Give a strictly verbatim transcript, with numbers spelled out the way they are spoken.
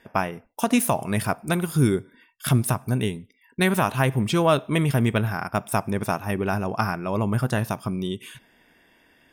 ไปข้อที่สองนะครับนั่นก็คือคำศัพท์นั่นเองในภาษาไทยผมเชื่อว่าไม่มีใครมีปัญหาครับศัพท์ในภาษาไทยเวลาเราอ่านแล้วเราไม่เข้าใจศัพท์คำนี้